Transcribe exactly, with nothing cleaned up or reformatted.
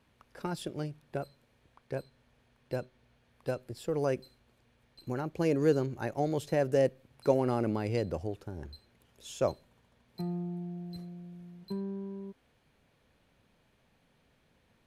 constantly, dup, dup, dup, dup. It's sort of like when I'm playing rhythm, I almost have that going on in my head the whole time. So.